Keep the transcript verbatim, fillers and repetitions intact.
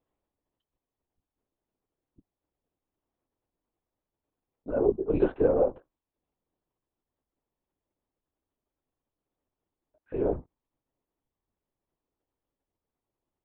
لا هو بيقول لي اختيارات. ايوه